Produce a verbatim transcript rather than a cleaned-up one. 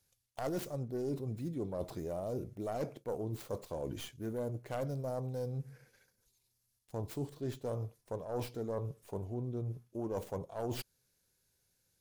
Alles an Bild- und Videomaterial bleibt bei uns vertraulich. Wir werden keine Namen nennen von Zuchtrichtern, von Ausstellern, von Hunden oder von Ausstellern.